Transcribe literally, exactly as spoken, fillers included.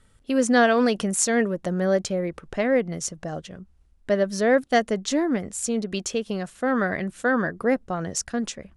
He was not only concerned with the military preparedness of Belgium, but observed that the Germans seemed to be taking a firmer and firmer grip on his country.